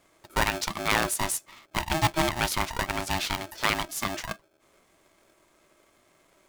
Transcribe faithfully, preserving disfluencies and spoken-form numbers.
according to analysis by independent research organization Climate Central.